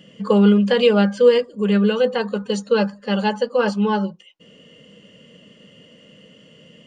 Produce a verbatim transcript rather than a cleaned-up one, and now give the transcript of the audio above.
Boluntario batzuek gure blogetako testuak kargatzeko asmoa dute.